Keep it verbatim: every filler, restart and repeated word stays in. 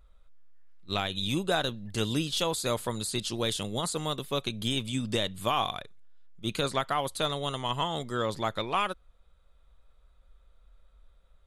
Like, you got to delete yourself from the situation once a motherfucker give you that vibe. Because like I was telling one of my homegirls, like a lot of